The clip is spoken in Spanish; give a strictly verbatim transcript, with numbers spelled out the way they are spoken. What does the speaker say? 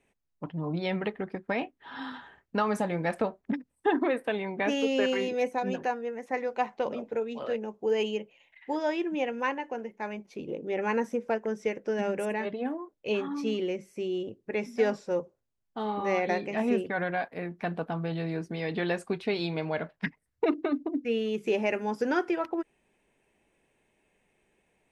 por noviembre creo que fue. No, me salió un gasto, me salió un gasto Sí, terrible. me, a mí No, también me salió gasto no improvisto y pude. no pude ir. Pudo ir mi hermana cuando estaba en Chile. Mi hermana sí fue al concierto de ¿En Aurora serio? en Ah, Chile, sí, no. precioso, de verdad Ay, que ay, es que sí. Aurora eh, canta tan bello, Dios mío. Yo la escucho y me muero. Sí, sí, es hermoso. No, te iba a comentar